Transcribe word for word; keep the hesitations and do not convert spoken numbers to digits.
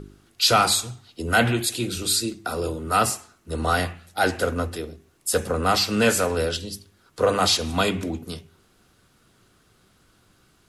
часу і надлюдських зусиль, але у нас немає альтернативи. Це про нашу незалежність, про наше майбутнє.